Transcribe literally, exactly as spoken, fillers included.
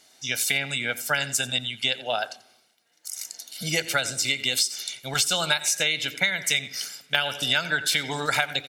You have family, you have friends, and then you get what? You get presents, you get gifts. And we're still in that stage of parenting. Now with the younger two, we're having to